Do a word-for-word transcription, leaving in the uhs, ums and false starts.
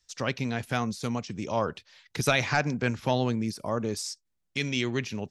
striking I found so much of the art, because I hadn't been following these artists in the original